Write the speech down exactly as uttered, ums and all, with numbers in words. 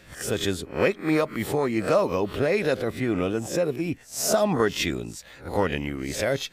such as Wake Me Up Before You Go Go, played at their funeral instead of the somber tunes. According to new research,